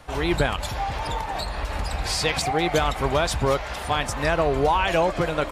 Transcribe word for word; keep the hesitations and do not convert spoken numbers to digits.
Rebound. Sixth rebound for Westbrook. Finds Neto wide open in the